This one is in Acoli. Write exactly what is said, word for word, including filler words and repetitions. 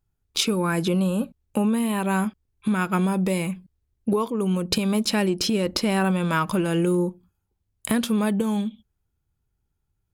ci waco ni omera maka maber gwok lum otimme calo itye atera me mako lalor ento madong